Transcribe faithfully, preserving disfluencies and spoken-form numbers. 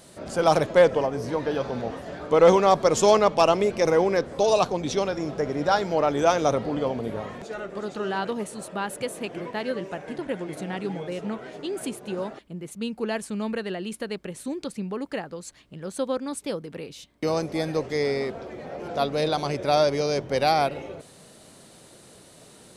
Se la respeto, la decisión que ella tomó, pero es una persona para mí que reúne todas las condiciones de integridad y moralidad en la República Dominicana. Por otro lado, Jesús Vázquez, secretario del Partido Revolucionario Moderno, insistió en desvincular su nombre de la lista de presuntos involucrados en los sobornos de Odebrecht. Yo entiendo que tal vez la magistrada debió de esperar